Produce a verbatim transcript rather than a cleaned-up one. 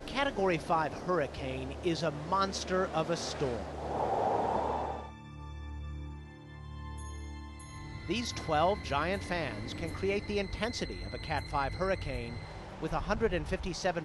Category five hurricane is a monster of a storm. These twelve giant fans can create the intensity of a Cat five hurricane with one hundred fifty-seven